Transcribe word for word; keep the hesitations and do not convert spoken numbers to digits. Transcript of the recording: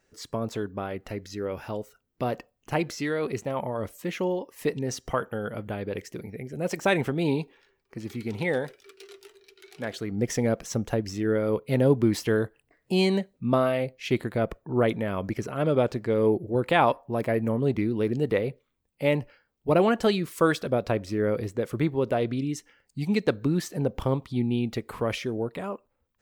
sponsored by TypeZero Health. But TypeZero is now our official fitness partner of Diabetics Doing Things. And that's exciting for me because if you can hear, I'm actually mixing up some TypeZero N O booster in my shaker cup right now because I'm about to go work out like I normally do late in the day. And what I want to tell you first about TypeZero is that for people with diabetes, you can get the boost and the pump you need to crush your workout